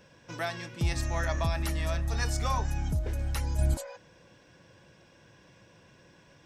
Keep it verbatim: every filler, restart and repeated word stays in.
Brand new P S four, abangan ninyo yun. But let's go!